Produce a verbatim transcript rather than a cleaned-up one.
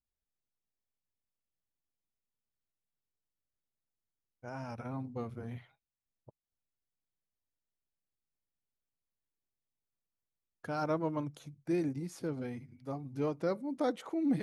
Caramba, velho. Caramba, mano, que delícia, velho. Dá- Deu até vontade de comer